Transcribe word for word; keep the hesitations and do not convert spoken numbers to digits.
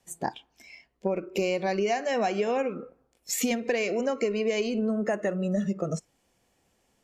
estar. Porque en realidad Nueva York, siempre, uno que vive ahí nunca termina de conocer.